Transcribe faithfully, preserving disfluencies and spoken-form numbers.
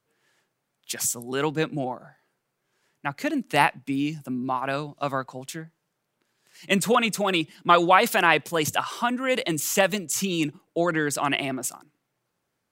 just a little bit more. Now, couldn't that be the motto of our culture? In twenty twenty, my wife and I placed one hundred seventeen orders on Amazon.